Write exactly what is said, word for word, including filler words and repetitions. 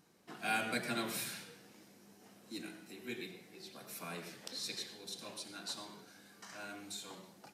Um, but kind of, you know, it really is like five, six chord stops in that song. Um, so